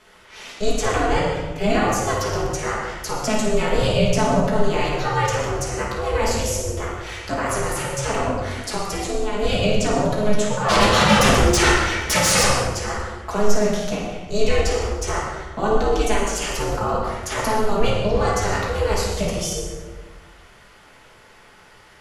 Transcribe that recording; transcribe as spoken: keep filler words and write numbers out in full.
이 차로는 대형 수납 자동차, 적재 중량이 일 점 오 톤 이하의 화물 자동차가 통행할 수 있습니다. 또 마지막 삼 차로 적재 중량이 일 점 오 톤을 초과하는 화물 자동차, 특수 자동차, 건설기계, 이륜 자동차, 원동기 장치 자전거, 자전거 및 운반차가 통행할 수 있게 되어 있습니다.